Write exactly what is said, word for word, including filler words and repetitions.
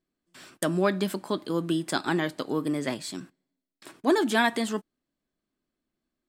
the more difficult it will be to unearth the organization. One of Jonathan's reports